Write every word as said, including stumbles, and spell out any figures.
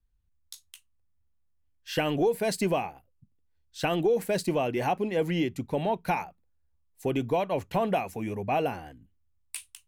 Shango Festival. Shango Festival, they happen every year to comot cap for the god of thunder for Yoruba land.